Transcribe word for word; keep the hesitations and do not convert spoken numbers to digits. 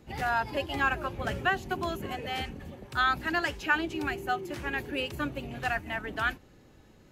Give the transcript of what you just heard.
Uh, picking out a couple like vegetables, and then uh, kind of like challenging myself to kind of create something new that I've never done.